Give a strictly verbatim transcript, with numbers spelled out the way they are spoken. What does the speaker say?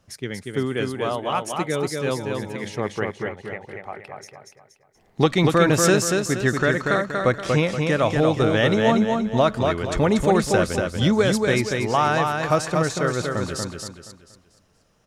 Thanksgiving food as well. Lots to go still. We're going to take a short break here on the Camp Clear Podcast. Looking, Looking for an assist, assist with your credit card, card but can't, can't get a hold, hold of anyone? anyone? Luckily, with twenty-four seven U S-based live customer service from Discover.